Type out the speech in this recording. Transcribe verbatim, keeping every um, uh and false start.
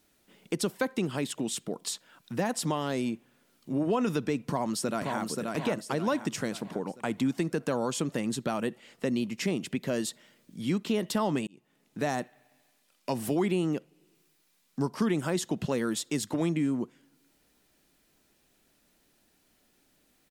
It's affecting high school sports. That's my one of the big problems that I problems have with that it. I Again, I like I the transfer portal. I do think that there are some things about it that need to change, because you can't tell me that avoiding recruiting high school players is going to